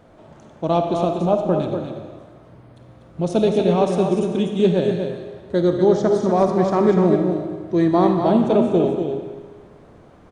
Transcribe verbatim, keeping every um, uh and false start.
और आपके साथ नमाज पढ़ने लगे। मसले के लिहाज से दुरुस्त तरीक़ ये है कि अगर दो शख्स नमाज में शामिल हों तो इमाम बाईं तरफ हो